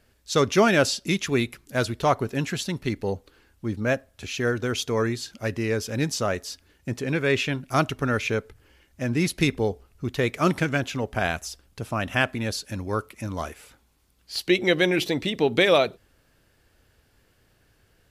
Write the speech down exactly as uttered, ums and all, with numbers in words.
So join us each week as we talk with interesting people we've met to share their stories, ideas, and insights into innovation, entrepreneurship, and these people who take unconventional paths to find happiness and work in life. Speaking of interesting people, Bela,